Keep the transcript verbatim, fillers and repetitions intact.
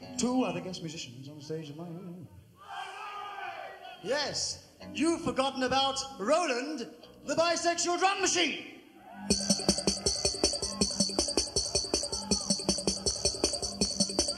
Two other guest musicians on the stage of my own. Yes, you've forgotten about Roland, the bisexual drum machine.